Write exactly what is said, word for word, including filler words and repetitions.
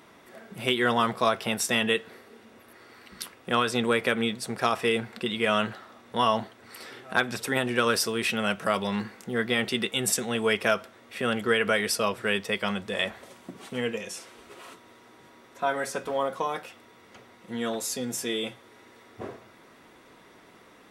hate your alarm clock, can't stand it. You always need to wake up, need some coffee, get you going. Well, I have the three hundred dollar solution to that problem. You're guaranteed to instantly wake up feeling great about yourself, ready to take on the day. Here it is. Timer set to one o'clock, and you'll soon see